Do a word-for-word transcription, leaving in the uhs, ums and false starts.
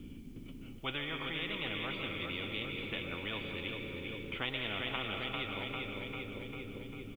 Whether you're creating an immersive video game set in a real city, training an autonomous vehicle,